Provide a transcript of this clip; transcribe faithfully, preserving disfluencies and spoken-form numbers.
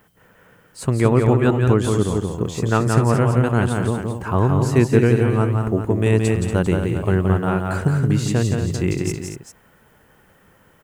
성경을 보면 볼수록 또 신앙생활을 하면 할수록 다음 세대를 향한 복음의 전달이 얼마나 큰 미션인지